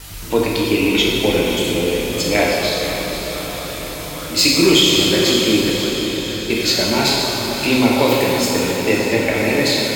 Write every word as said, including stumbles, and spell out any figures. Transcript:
Πότε και είχε λήξει ο πόλεμος του Νότου της Γάζας. Οι συγκρούσεις μεταξύ του Ισραήλ και της Χαμάς κλιμακώθηκαν τις τελευταίες δέκα μέρες